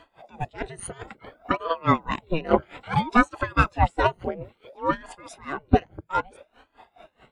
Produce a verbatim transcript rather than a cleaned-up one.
the judges said, I don't know what, you know, justify that to yourself when you were supposed to be out, but honestly,